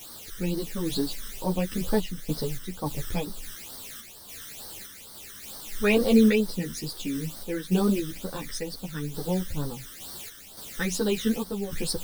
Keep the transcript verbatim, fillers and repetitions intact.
through the cruisers or by compression fitting to copper tank. When any maintenance is due, there is no need for access behind the wall panel. Isolation of the water supply